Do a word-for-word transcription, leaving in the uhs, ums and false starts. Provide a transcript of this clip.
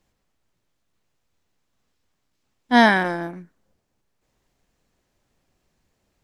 He.